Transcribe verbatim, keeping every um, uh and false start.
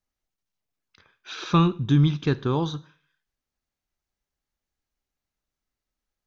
Fin deux mille quatorze.